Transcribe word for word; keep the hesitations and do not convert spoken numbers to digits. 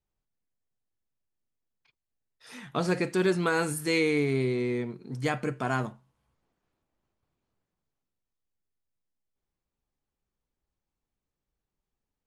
O sea que tú eres más de ya preparado.